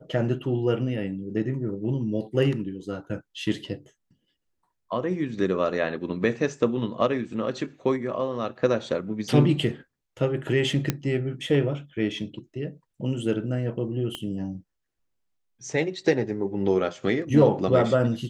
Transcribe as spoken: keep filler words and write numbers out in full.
kendi tool'larını yayınlıyor. Dediğim gibi bunu modlayın diyor zaten şirket. Arayüzleri var yani bunun. Bethesda bunun arayüzünü açıp koyuyor. Alın arkadaşlar. Bu bizim Tabii ki. Tabii Creation Kit diye bir şey var. Creation Kit diye. Onun üzerinden yapabiliyorsun yani. Sen hiç denedin mi bununla uğraşmayı? Bu Yok modlama ben, işini? ben hiç